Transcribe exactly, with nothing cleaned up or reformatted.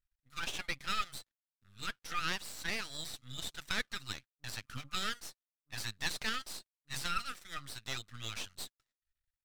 The question becomes, what drives sales most effectively? Is it coupons? Is it discounts? Is it other forms of deal promotions?